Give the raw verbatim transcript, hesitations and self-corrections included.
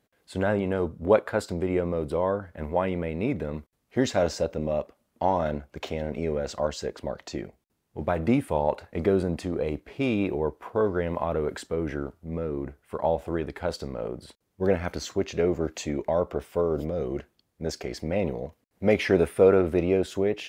So now that you know what custom video modes are and why you may need them, here's how to set them up on the Canon E O S R six Mark two. Well, by default, it goes into a P or Program Auto Exposure mode for all three of the custom modes. We're going to have to switch it over to our preferred mode, in this case manual. Make sure the photo video switch